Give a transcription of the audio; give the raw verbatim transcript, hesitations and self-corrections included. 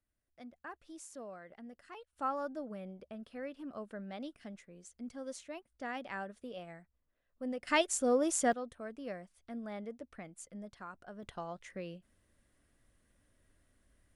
And up he soared, and the kite followed the wind and carried him over many countries until the strength died out of the air, when the kite slowly settled toward the earth and landed the prince in the top of a tall tree.